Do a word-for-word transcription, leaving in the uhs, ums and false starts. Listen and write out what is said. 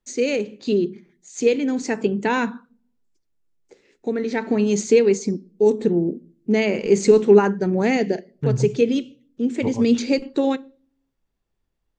ser que, se ele não se atentar, como ele já conheceu esse outro, né, esse outro lado da moeda, pode ser Uhum. que ele, infelizmente, retorne